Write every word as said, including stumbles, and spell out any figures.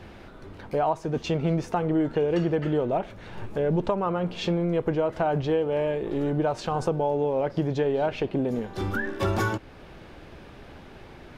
veya Asya'da Çin, Hindistan gibi ülkelere gidebiliyorlar. E, bu tamamen kişinin yapacağı tercihe ve e, biraz şansa bağlı olarak gideceği yer şekilleniyor.